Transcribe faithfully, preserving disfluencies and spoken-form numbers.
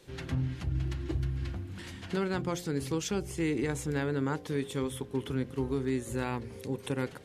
Dobar dan, poštovani slušalci, ja sam Nevena Matović, ovo su Kulturni krugovi za utorak